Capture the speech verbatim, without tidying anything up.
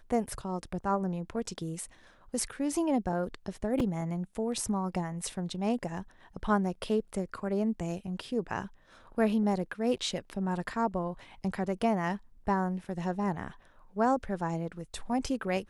thence called Bartholomew Portuguese, was cruising in a boat of thirty men and four small guns from Jamaica upon the Cape de Corriente in Cuba, where he met a great ship from Maracaibo and Cartagena bound for the Havana, well provided with twenty great